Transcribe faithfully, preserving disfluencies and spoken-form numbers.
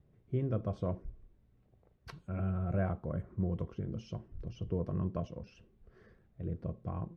hintataso ää, reagoi muutoksiin tuossa tuotannon tasossa. Eli tota,